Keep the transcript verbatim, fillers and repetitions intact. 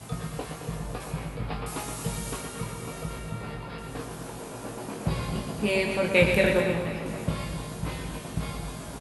¿Qué, ¿Por qué? ¿Qué recomiendas?